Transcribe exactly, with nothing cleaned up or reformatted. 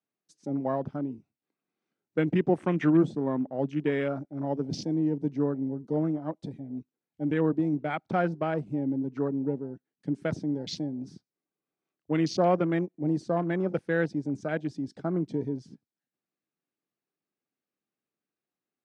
and wild honey. Then people from Jerusalem, all Judea, and all the vicinity of the Jordan were going out to him, and they were being baptized by him in the Jordan River, confessing their sins. When he saw the men, when he saw many of the Pharisees and Sadducees coming to his